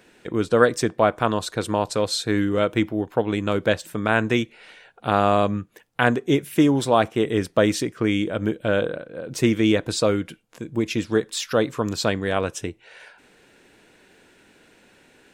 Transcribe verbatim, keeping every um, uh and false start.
It was directed by Panos Cosmatos, who uh, people will probably know best for Mandy. Um, and it feels like it is basically a, a T V episode th- which is ripped straight from the same reality.